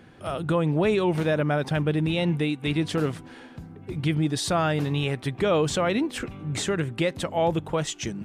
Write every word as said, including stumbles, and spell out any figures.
uh, going way over that amount of time, but in the end, they, they did sort of give me the sign and he had to go, so I didn't tr- sort of get to all the questions.